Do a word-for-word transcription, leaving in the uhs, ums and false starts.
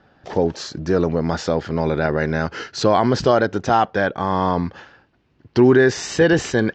quotes, dealing with myself and all of that right now. So I'm going to start at the top that um, through this Citizen